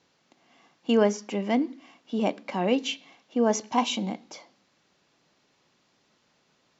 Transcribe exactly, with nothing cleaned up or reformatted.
He was driven, he had courage, he was passionate.